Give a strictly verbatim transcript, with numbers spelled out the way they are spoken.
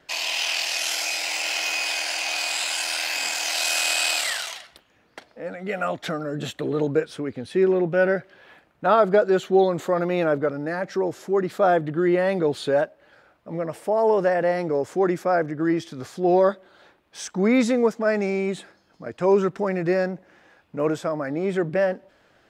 And again, I'll turn her just a little bit so we can see a little better. Now I've got this wool in front of me and I've got a natural forty-five degree angle set. I'm going to follow that angle forty-five degrees to the floor, squeezing with my knees. My toes are pointed in. Notice how my knees are bent.